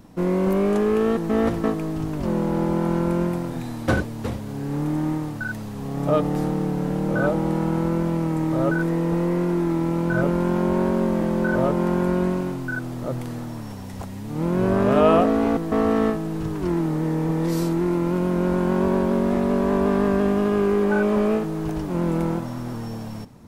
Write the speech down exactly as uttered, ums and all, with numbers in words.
Hop, hop, hop, hop, hop, hop. Voilà.